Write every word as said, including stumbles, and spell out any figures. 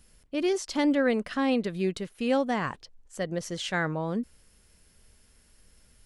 "It is tender and kind of you to feel that," said Missus Charmon.